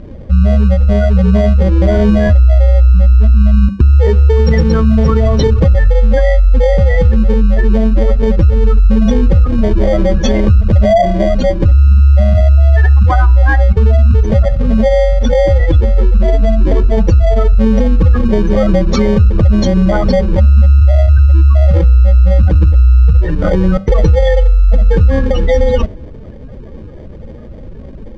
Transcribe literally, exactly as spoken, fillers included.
Estoy enamorado de